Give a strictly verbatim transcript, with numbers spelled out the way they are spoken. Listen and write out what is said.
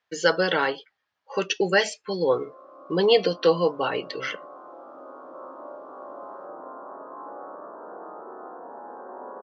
Забирай, хоч увесь полон, мені до того байдуже.